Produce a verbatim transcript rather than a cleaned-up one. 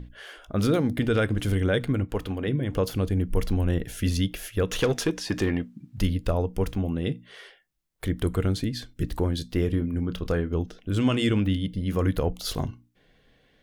En dus, je kunt dat eigenlijk een beetje vergelijken met een portemonnee, maar in plaats van dat in je portemonnee fysiek fiat geld zit, zit er in je digitale portemonnee. Cryptocurrencies, bitcoins, Ethereum, noem het wat je wilt. Dus een manier om die, die valuta op te slaan.